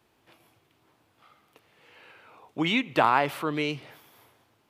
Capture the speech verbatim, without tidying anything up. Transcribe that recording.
Will you die for me?